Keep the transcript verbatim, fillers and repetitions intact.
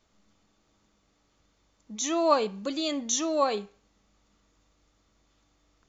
джой блин джой